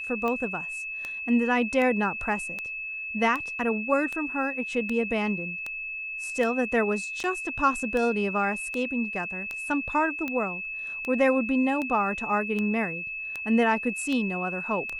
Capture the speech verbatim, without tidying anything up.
for both of us, and that I dared not press it. That, at a word from her, it should be abandoned. Still, that there was just a possibility of our escaping together to some part of the world where there would be no bar to our getting married, and that I could see no other hope.